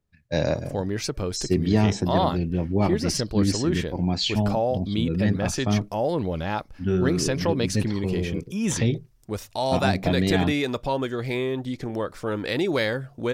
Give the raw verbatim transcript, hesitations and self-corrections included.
Euh, form you're supposed to communicate on. Here's a simpler solution. With call, meet, and message all in one app, RingCentral makes communication easy. With all that connectivity in the palm of your hand, you can work from anywhere with